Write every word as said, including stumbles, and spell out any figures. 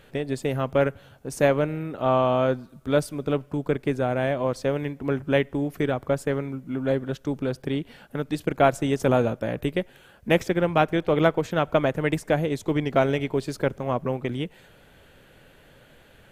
हैं। जैसे यहाँ पर सेवन प्लस मतलब टू करके जा रहा है और सेवन इंटू मल्टीप्लाई टू फिर आपका seven multiply plus two plus three है ना, तो इस प्रकार से ये चला जाता है। ठीक है, नेक्स्ट अगर हम बात करें तो अगला क्वेश्चन आपका मैथमेटिक्स का है, इसको भी निकालने की कोशिश करता हूँ आप लोगों के लिए।